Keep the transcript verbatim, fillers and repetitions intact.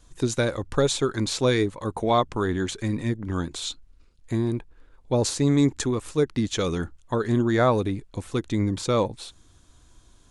is that oppressor and slave are cooperators in ignorance, and, while seeming to afflict each other, are in reality afflicting themselves.